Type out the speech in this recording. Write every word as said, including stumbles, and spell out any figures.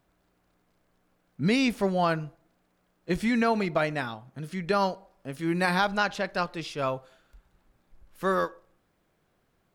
Me, for one, if you know me by now, and if you don't, if you have not checked out this show, for